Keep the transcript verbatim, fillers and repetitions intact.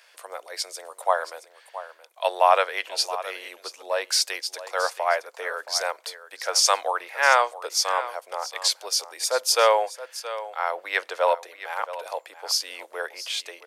from that licensing requirement. A lot of agents of the payee would like states to clarify that they are exempt, because some already have, but some have not explicitly said so. Uh, we have developed a map to help people see where each state